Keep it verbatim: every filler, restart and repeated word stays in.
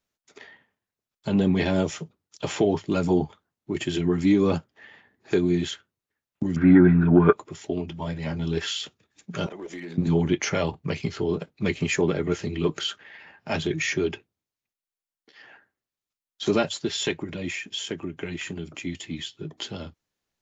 And then we have a fourth level, which is a reviewer, who is reviewing the work performed by the analysts, uh, reviewing the audit trail, making sure that making sure that everything looks as it should. So that's the segregation segregation of duties that uh,